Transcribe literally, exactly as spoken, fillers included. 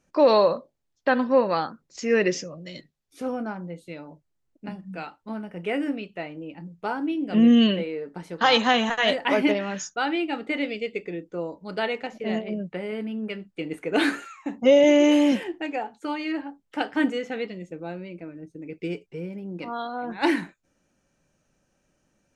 構、北の方は強いですもんね。そうなんですよ。なんかもうなんかギャグみたいにあのバーミンガムってうん。いう場所が、はいはいはい。わかあれあれります。バーミンガムテレビに出てくるともう誰かしらえうん。バーミンガムって言うんですけどええなんかそういうか感じで喋るんですよ。バーミンガムの人なんかベ、ベーミンガムみたいああな。